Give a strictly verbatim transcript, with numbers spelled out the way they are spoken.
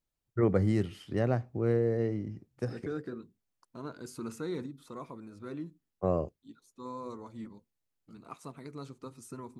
وبهير يا لهوي ده ضحك. كده كده. انا الثلاثيه دي بصراحه بالنسبه لي اه. يا اسطى رهيبه، من احسن الحاجات اللي انا شفتها في السينما في